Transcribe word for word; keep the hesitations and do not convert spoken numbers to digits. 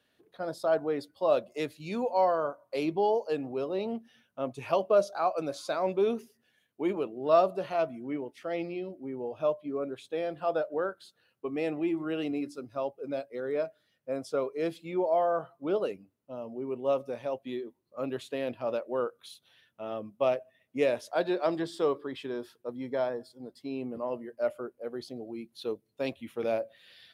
kind of sideways plug. If you are able and willing um, to help us out in the sound booth, we would love to have you. We will train you. We will help you understand how that works. But man, we really need some help in that area. And so if you are willing, um, we would love to help you understand how that works. Um, but yes, I just, I'm just so appreciative of you guys and the team and all of your effort every single week. So thank you for that.